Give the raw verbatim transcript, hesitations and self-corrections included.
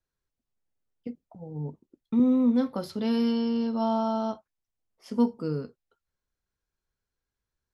結構、うーん、なんかそれはすごく